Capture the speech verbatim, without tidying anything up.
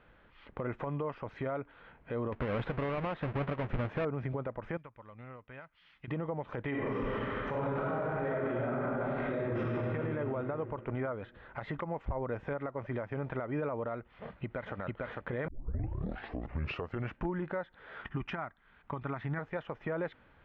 por el Fondo Social Europeo. Este programa se encuentra cofinanciado en un cincuenta por ciento por la Unión Europea y tiene como objetivo fomentar la inclusión y la igualdad de oportunidades, así como favorecer la conciliación entre la vida laboral y personal. Y perso creemos en administraciones públicas, luchar contra las inercias sociales